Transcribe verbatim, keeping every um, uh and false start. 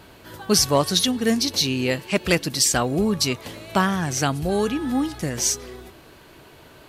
Os votos de um grande dia, repleto de saúde, paz, amor e muitas